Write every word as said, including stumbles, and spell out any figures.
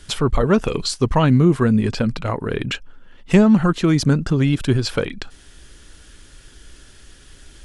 As for Pirithous, the prime mover in the attempted outrage, him Hercules meant to leave to his fate.